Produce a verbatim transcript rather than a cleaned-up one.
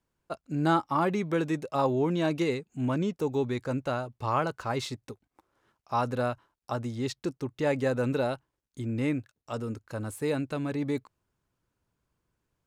ನಾ ಆಡಿ ಬೆಳದಿದ್ ಆ ಓಣ್ಯಾಗೇ ಮನಿ ತೊಗೊಬೇಕಂತ ಭಾಳ ಖಾಯ್ಷಿತ್ತು ಆದ್ರ ಅದ್ ಎಷ್ಟ್ ತುಟ್ಯಾಗ್ಯಾದಂದ್ರ ಇನ್ನೇನ್ ಅದೊಂದ್ ಕನಸೇ ಅಂತ ಮರೀಬೇಕು.